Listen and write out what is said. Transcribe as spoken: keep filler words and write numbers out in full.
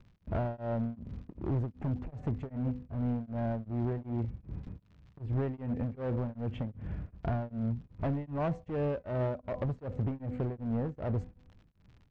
Um, it was a fantastic journey. I mean, uh, we really, it was really enjoyable and enriching. Um, and then last year, uh, obviously after being there for eleven years, I just